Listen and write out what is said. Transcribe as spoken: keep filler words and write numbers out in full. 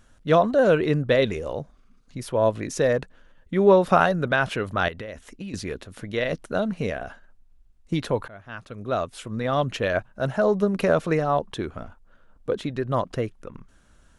"Yonder in Belial," he suavely said, "you will find the matter of my death easier to forget than here." He took her hat and gloves from the armchair and held them carefully out to her, but she did not take them.